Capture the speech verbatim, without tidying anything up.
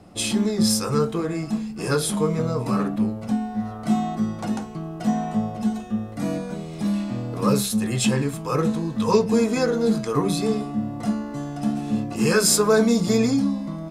Чинный санаторий и оскомина во рту. Вас встречали в порту толпы верных друзей. Я с вами делил